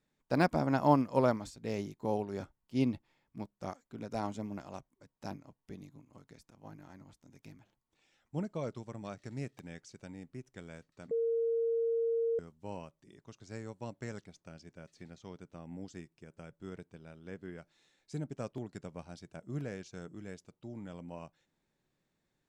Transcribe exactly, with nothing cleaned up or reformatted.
Tänä päivänä on olemassa D J-koulujakin, mutta kyllä tämä on semmoinen ala, että tämän oppii niin kuin oikeastaan vain ja ainoastaan tekemällä. Monikaan ei tule varmaan ehkä miettineeksi sitä niin pitkälle, että vaatii, koska se ei ole vaan pelkästään sitä, että siinä soitetaan musiikkia tai pyöritellään levyjä. Siinä pitää tulkita vähän sitä yleisöä, yleistä tunnelmaa.